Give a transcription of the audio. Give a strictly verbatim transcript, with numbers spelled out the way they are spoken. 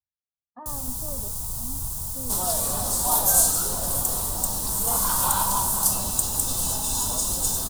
ああ、そうですね。そうですね。